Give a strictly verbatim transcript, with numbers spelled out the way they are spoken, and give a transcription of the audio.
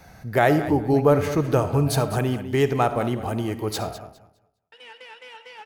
गाईको गोबर शुद्ध हुन्छ भनी वेदमा पनि भनिएको छ।